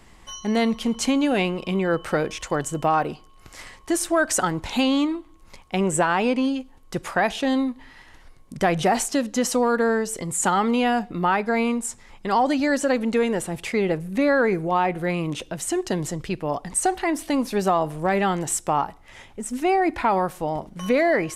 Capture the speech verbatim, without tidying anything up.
And then continuing in your approach towards the body. This works on pain, anxiety, depression, digestive disorders, insomnia, migraines. In all the years that I've been doing this, I've treated a very wide range of symptoms in people, and sometimes things resolve right on the spot. It's very powerful, very